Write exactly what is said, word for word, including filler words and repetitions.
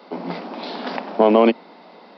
Well, no need.